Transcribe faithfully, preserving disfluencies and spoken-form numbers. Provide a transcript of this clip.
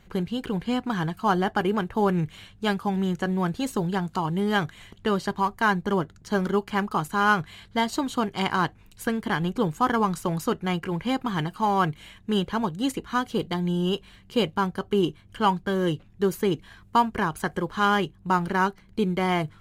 พื้นที่กรุงเทพมหานครและปริมณฑลยังคงมีจำนวนที่สูงอย่างต่อเนื่องโดยเฉพาะการตรวจเชิงรุกแคมป์ก่อสร้างและชุมชนแออัดซึ่งขณะนี้กลุ่มเฝ้าระวังสูงสุดในกรุงเทพมหานครมีทั้งหมดยี่สิบห้าเขตดังนี้เขตบางกะปิคลองเตยดุสิตป้อมปราบศัตรูพ่ายบางรักดินแดง